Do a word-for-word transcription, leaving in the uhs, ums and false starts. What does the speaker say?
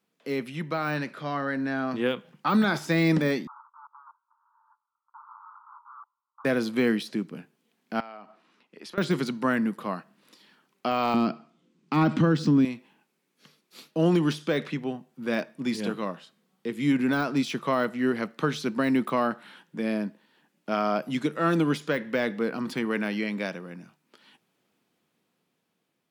if you buying a car right now, yep. I'm not saying that that is very stupid, uh, especially if it's a brand new car. Uh, I personally only respect people that lease yeah. their cars. If you do not lease your car, if you have purchased a brand new car, then uh, you could earn the respect back. But I'm gonna tell you right now, you ain't got it right now.